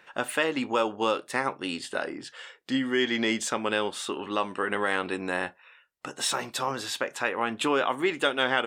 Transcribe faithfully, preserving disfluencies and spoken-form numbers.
are fairly well worked out these days. Do you really need someone else sort of lumbering around in there? But at the same time, as a spectator, I enjoy it. I really don't know how to